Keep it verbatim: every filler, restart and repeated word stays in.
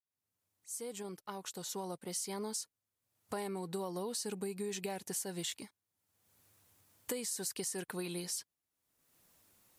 Sėdžiu ant aukšto suolo prie sienos, paėmiau du alaus ir baigiu išgerti saviškį. Tai suskis ir kvailys.